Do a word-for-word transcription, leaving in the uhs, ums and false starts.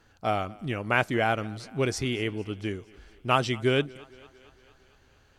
Uh, you know, Matthew Adams, what is he able to do? Najee Good,